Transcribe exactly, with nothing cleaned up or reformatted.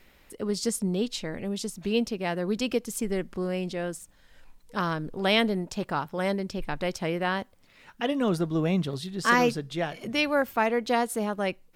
It was just nature, and it was just being together. We did get to see the Blue Angels um, land and take off, land and take off. Did I tell you that? I didn't know it was the Blue Angels. You just said I, it was a jet. They were fighter jets. They had like